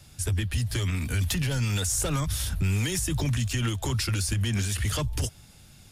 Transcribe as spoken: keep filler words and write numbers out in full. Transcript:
Sa pépite, Tidjane Salin, mais c'est compliqué. Le coach de C B nous expliquera pourquoi.